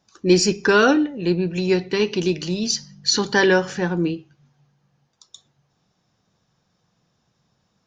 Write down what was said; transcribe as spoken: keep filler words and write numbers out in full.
Les écoles, les bibliothèques et l'église sont alors fermées.